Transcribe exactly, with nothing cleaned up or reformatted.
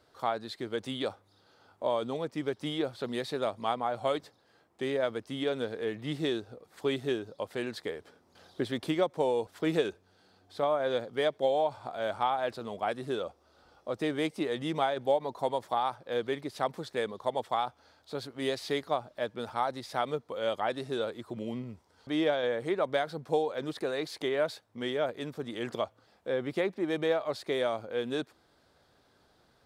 socialdemokratiske værdier. Og nogle af de værdier, som jeg sætter meget, meget højt, det er værdierne lighed, frihed og fællesskab. Hvis vi kigger på frihed, så er det, hver borger har altså nogle rettigheder. Og det er vigtigt, at lige meget hvor man kommer fra, hvilket samfundslag man kommer fra, så vil jeg sikre, at man har de samme rettigheder i kommunen. Vi er helt opmærksom på, at nu skal der ikke skæres mere inden for de ældre. Vi kan ikke blive ved med at skære ned.